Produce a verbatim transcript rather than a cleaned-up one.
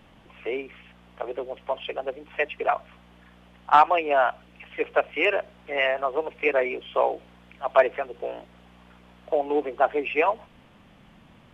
vinte e seis, talvez alguns pontos chegando a vinte e sete graus. Amanhã, sexta-feira, é, nós vamos ter aí o sol aparecendo com, com nuvens na região.